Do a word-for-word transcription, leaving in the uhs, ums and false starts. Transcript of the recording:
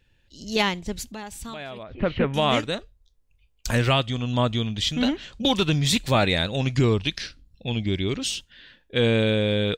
Yani tabii bayağı soundtrack. Bayağı var. Tabii tabii vardı. Yani radyonun, madyonun dışında. Hı-hı. Burada da müzik var yani. Onu gördük. Onu görüyoruz. Ee,